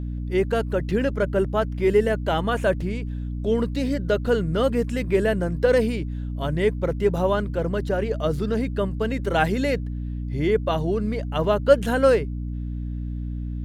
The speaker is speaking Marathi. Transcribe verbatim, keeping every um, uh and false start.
एका कठीण प्रकल्पात केलेल्या कामासाठी कोणतीही दखल न घेतली गेल्यानंतरही अनेक प्रतिभावान कर्मचारी अजूनही कंपनीत राहिलेत हे पाहून मी अवाकच झालोय.